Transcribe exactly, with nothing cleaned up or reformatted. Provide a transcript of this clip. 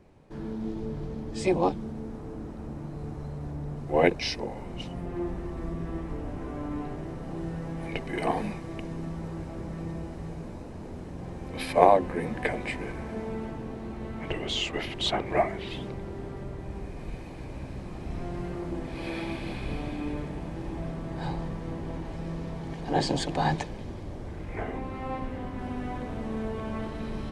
See what? White shores. And beyond. The far green country. And a swift sunrise. That isn't so bad.